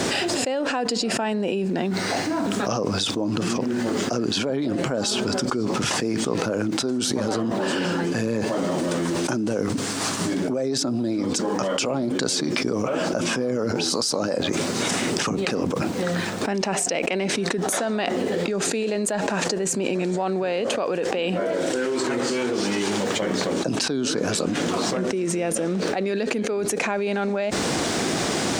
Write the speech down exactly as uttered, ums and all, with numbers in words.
Phil, how did you find the evening? Oh, it was wonderful. I was very impressed with the group of people, their enthusiasm uh, and their ways and means of trying to secure a fairer society for Kilburn. Fantastic. And if you could sum it, your feelings up after this meeting in one word, what would it be? Enthusiasm. Enthusiasm. And you're looking forward to carrying on with?